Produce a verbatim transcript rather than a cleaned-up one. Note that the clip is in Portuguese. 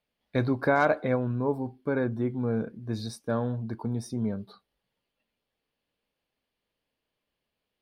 Educar é um novo paradigma de gestão de conhecimento.